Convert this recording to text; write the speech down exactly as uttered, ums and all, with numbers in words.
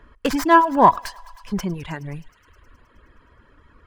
"It is now what?" continued Henry.